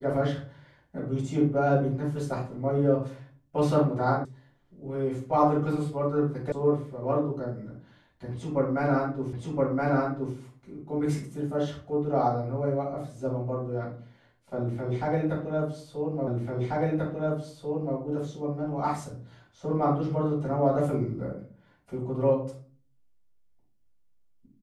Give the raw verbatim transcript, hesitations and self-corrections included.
فشخ، بيطير بقى، بيتنفس تحت المية، بصر متعدد. وفي بعض القصص برضه بتتكرر، فبرضه كان كان سوبرمان عنده في سوبرمان عنده في كوميكس كتير فشخ قدرة على إن هو يوقف الزمن برضه يعني. فال- فالحاجة اللي أنت بتقولها في الصور مو- فالحاجة اللي أنت بتقولها في الصور موجودة في سوبرمان وأحسن. سور ما عندوش برضه التنوع ده في ال- في القدرات.